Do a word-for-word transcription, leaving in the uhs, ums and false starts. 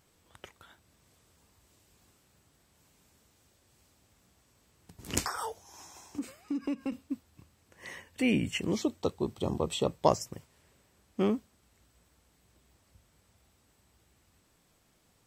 Outro cara. Ричи, ну что ты такой прям вообще опасный? М?